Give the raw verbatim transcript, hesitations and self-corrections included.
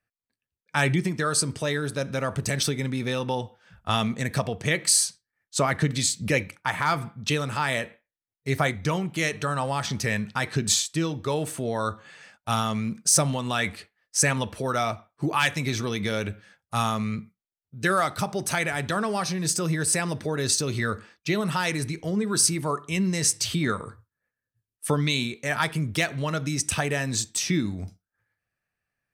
I do think there are some players that, that are potentially going to be available um, in a couple picks. So I could just like, I have Jalin Hyatt. If I don't get Darnell Washington, I could still go for um, someone like Sam Laporta, who I think is really good. Um, there are a couple tight ends. Darnell Washington is still here. Sam Laporta is still here. Jalin Hyatt is the only receiver in this tier for me. And I can get one of these tight ends too.